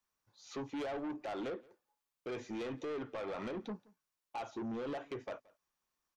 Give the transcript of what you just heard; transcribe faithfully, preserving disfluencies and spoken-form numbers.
Sufi Abu Taleb, presidente del Parlamento, asumió la jefatura.